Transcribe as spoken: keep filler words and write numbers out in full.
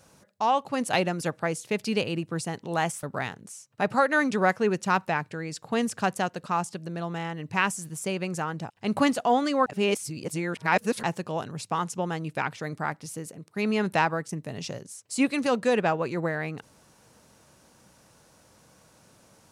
All Quince items are priced fifty to eighty percent less than brands. By partnering directly with top factories, Quince cuts out the cost of the middleman and passes the savings on to. And Quince only works with ethical and responsible manufacturing practices and premium fabrics and finishes, so you can feel good about what you're wearing.